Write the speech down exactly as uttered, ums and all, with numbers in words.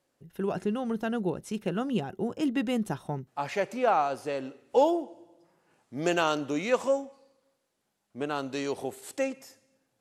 Filwaqt li numru ta' negozji kellhom jagħlqu il-bibien tagħhom. Għax qed jagħżel hu min għandu jieħu, min għandu jieħu ftit,